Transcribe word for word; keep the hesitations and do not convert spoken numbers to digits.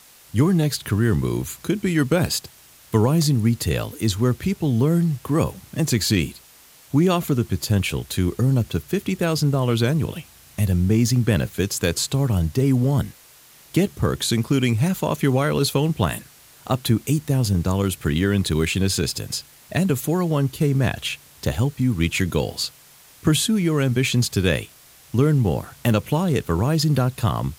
Your next career move could be your best. Verizon Retail is where people learn, grow, and succeed. We offer the potential to earn up to fifty thousand dollars annually and amazing benefits that start on day one. Get perks including half off your wireless phone plan, up to eight thousand dollars per year in tuition assistance, and a four oh one k match to help you reach your goals. Pursue your ambitions today. Learn more and apply at verizon dot com